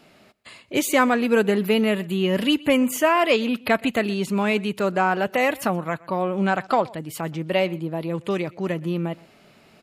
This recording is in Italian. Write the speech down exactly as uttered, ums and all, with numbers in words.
E siamo al libro del venerdì, Ripensare il capitalismo, edito da La Terza, un raccol- una raccolta di saggi brevi di vari autori a cura di Maria